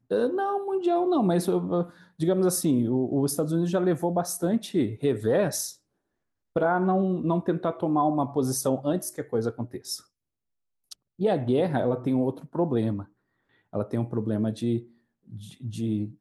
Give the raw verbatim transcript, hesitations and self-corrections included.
Não, mundial não, mas digamos assim, o, os Estados Unidos já levou bastante revés para não, não tentar tomar uma posição antes que a coisa aconteça. E a guerra, ela tem um outro problema. Ela tem um problema de, de, de